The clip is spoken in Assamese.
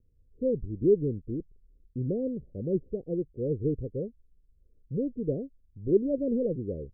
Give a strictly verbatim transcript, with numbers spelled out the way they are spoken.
সেই ভিডিঅ' গেমটোত ইমান সমস্যা আৰু ক্ৰেছ হৈ থাকে, মোৰ কিবা বলিয়া যেনহে লাগি যায়।